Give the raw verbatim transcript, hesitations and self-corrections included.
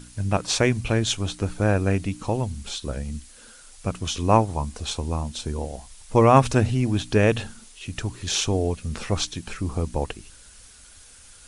In that same place was the fair Lady Colombe slain, that was love unto Sir Lanceor. For after he was dead, she took his sword and thrust it through her body.